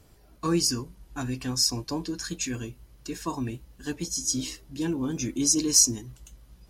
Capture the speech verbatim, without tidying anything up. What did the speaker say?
Oizo avec un son tantôt trituré, déformé, répétitif, bien loin du ezelesnen.